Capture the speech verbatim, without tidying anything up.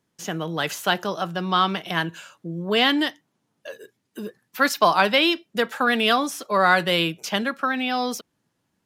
understand the life cycle of the mom and when, uh, first of all, are they, they're perennials or are they tender perennials?